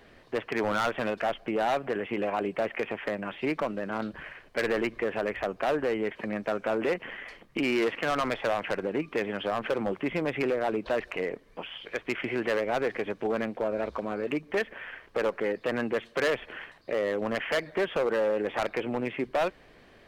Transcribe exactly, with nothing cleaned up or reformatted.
dels tribunals en el cas Piaf, de les il·legalitats que se feien així, condenant per delictes a l'exalcalde i extenient alcalde, i és que no només se van fer delictes, sinó se van fer moltíssimes il·legalitats que pues, és difícil de vegades que se puguen enquadrar com a delictes, però que tenen després eh, un efecte sobre les arques municipals